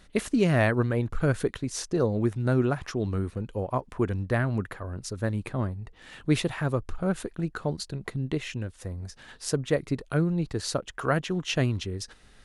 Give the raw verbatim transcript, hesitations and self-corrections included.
If the air remained perfectly still with no lateral movement or upward and downward currents of any kind, we should have a perfectly constant condition of things, subjected only to such gradual changes